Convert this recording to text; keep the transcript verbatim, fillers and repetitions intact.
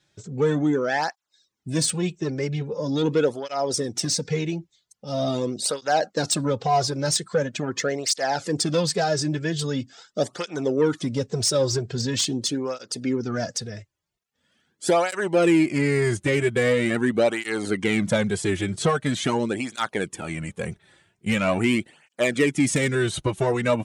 where we were at this week than maybe a little bit of what I was anticipating. Um, so that that's a real positive, and that's a credit to our training staff and to those guys individually of putting in the work to get themselves in position to uh, to be where they're at today. So everybody is day-to-day. Everybody is a game-time decision. Sark has shown that he's not going to tell you anything. You know, he and J T Sanders, before we know